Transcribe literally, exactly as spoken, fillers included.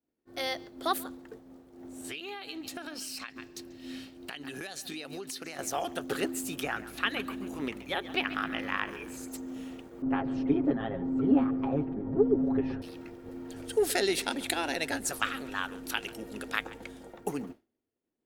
Äh, Poffer. Sehr interessant. Dann gehörst du ja wohl zu der Sorte Prinz, die gern Pfannekuchen mit Erdbeermarmelade isst. Das steht in einem sehr alten Buch geschrieben. Zufällig habe ich gerade eine ganze Wagenladung Pfannekuchen gepackt. Und